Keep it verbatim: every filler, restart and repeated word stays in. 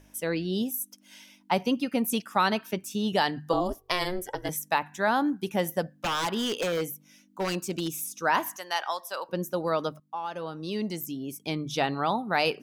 or yeast. I think you can see chronic fatigue on both ends of the spectrum because the body is going to be stressed, and that also opens the world of autoimmune disease in general, right?